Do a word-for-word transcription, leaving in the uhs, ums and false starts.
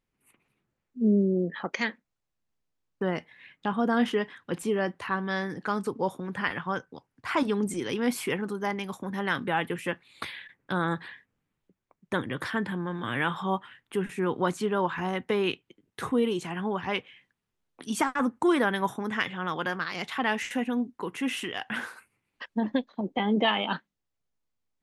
嗯，好看。对，然后当时我记着他们刚走过红毯，然后我太拥挤了，因为学生都在那个红毯两边儿，就是，嗯，等着看他们嘛。然后就是我记着我还被推了一下，然后我还一下子跪到那个红毯上了，我的妈呀，差点摔成狗吃屎。好尴尬呀。